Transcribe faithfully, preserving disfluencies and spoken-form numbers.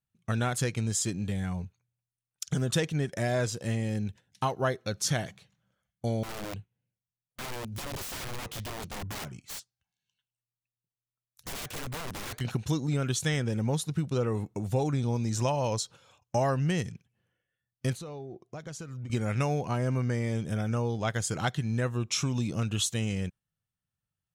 are not taking this sitting down, and they're taking it as an outright attack on them deciding what to do with their bodies. I can agree with that. I can completely understand that. And most of the people that are voting on these laws are men. And so, like I said at the beginning, I know I am a man, and I know, like I said, I can never truly understand